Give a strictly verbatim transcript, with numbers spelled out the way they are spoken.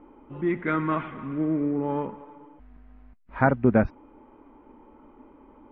بك محظورا. هر دو دست